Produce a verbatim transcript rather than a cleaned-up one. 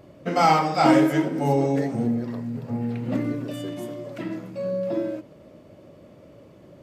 mà tại Việt Mù